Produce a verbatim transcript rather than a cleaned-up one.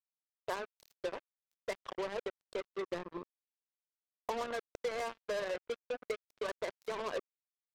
la croix de quelques années. On observe des cours d'exploitation